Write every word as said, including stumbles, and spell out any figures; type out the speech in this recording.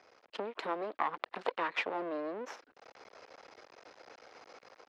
Can you tell me aught of the actual means?